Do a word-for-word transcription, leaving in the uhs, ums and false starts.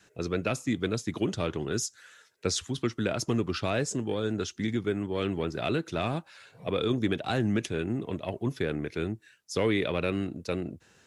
Also wenn das die, wenn das die Grundhaltung ist, dass Fußballspieler erstmal nur bescheißen wollen, das Spiel gewinnen wollen, wollen sie alle, klar, aber irgendwie mit allen Mitteln und auch unfairen Mitteln, sorry, aber dann, dann